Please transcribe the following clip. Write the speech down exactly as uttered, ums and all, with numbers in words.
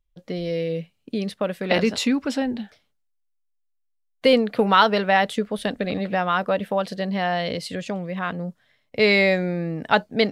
det øh, i ens portefølje. Er det tyve procent? Det kunne meget vel være tyve procent, vil egentlig være meget godt i forhold til den her øh, situation, vi har nu. Øhm, og, men,